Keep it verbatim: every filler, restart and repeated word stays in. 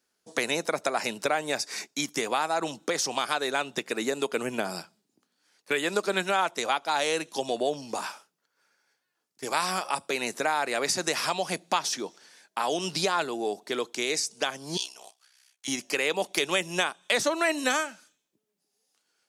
penetra hasta las entrañas y te va a dar un peso más adelante creyendo que no es nada. Creyendo que no es nada, te va a caer como bomba. Te va a penetrar y a veces dejamos espacio a un diálogo que lo que es dañino y creemos que no es nada. Eso no es nada.